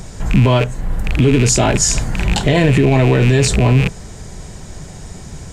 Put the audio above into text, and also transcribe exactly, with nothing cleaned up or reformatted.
but look at the size. And if you want to wear this one,